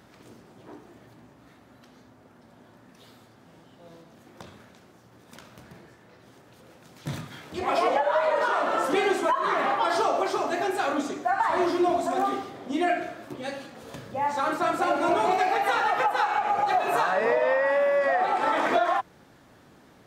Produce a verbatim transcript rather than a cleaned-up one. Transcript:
Не, пошел, давай, пошел, спину смотри, пошел, пошел, до конца, Русик. Давай. Свою же ногу смотри. Не вер... Нет. Я... Сам, сам, сам, на ногу до конца, до конца, до конца.